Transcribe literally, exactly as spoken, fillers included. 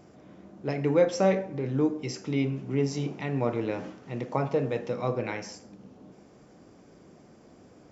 like the website, the look is clean, breezy and modular, and the content better organised.